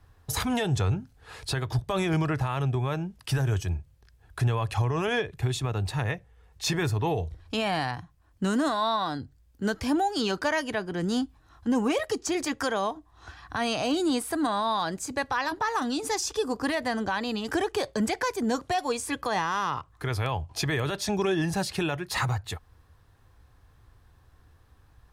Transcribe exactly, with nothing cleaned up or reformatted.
삼 년 전 제가 국방의 의무를 다하는 동안 기다려준 그녀와 결혼을 결심하던 차에 집에서도 예, 너는 너 태몽이 엿가락이라 그러니? 너 왜 이렇게 질질 끌어? 아니 애인이 있으면 집에 빨랑빨랑 인사시키고 그래야 되는 거 아니니? 그렇게 언제까지 넋 빼고 있을 거야? 그래서요 집에 여자친구를 인사시킬 날을 잡았죠.